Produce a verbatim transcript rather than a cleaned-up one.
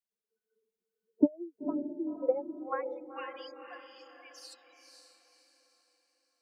mais de quarenta mil pessoas.